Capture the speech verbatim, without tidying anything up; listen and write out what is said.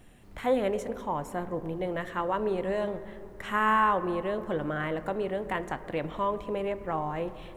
ถ้าอย่างนั้นดิฉันขอสรุปนิดนึงนะคะว่ามีเรื่องข้าวมีเรื่องผลไม้แล้วก็มีเรื่องการจัดเตรียมห้องที่ไม่เรียบร้อย